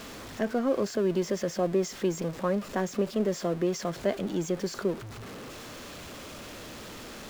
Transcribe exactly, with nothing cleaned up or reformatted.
Alcohol also reduces a sorbete's freezing point, thus making the sorbet softer and easier to scoop.